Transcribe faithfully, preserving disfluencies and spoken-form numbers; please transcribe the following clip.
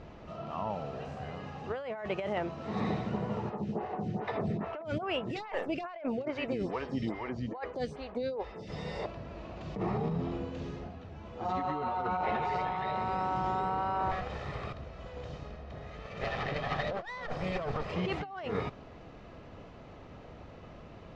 Oh. Really hard to get him. Come on, Louis. Yes, we got him. What does he do? What does he do? What does he do? What does he do? Let's give you another minus. Uh, Keep going.